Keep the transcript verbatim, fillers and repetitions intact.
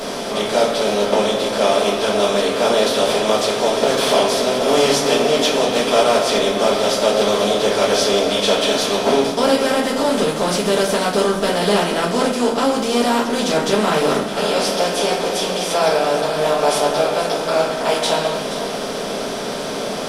Publicat în politica internă americană este o afirmație complet falsă. Nu este nici o declarație din partea Statelor Unite care să indice acest lucru. O reglare de conturi, consideră senatorul P N L Alina Gorghiu, audierea lui George Maior. E o situație puțin bizară, domnule ambasador, pentru că aici nu